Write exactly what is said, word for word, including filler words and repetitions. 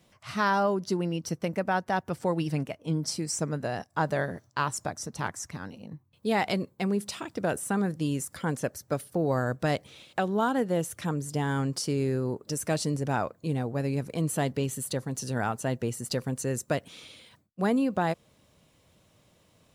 How do we need to think about that before we even get into some of the other aspects of tax accounting? Yeah, and, and we've talked about some of these concepts before, but a lot of this comes down to discussions about, you know, whether you have inside basis differences or outside basis differences. But when you buy